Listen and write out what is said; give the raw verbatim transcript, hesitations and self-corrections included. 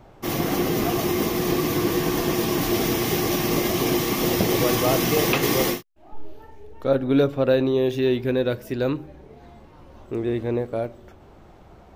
কাঠগুলো ফরাই নিয়ে এসে এইখানে রাখছিলাম, এইখানে কাঠ